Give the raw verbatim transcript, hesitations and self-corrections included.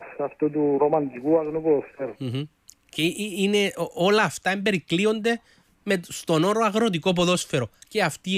αυτού του ρομαντικού αγνού ποδοσφαίρου. Mm-hmm. Και είναι, όλα αυτά εμπερικλείονται με, στον όρο αγροτικό ποδόσφαιρο. Και αυτή